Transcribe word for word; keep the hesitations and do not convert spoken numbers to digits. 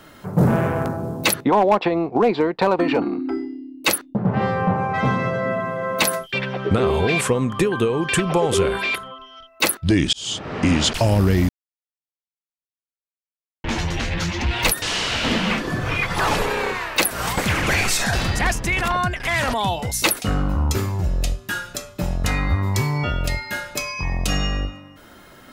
You're watching Razor Television. Now, from dildo to Balzac. This is R A. Razor. Testing on animals.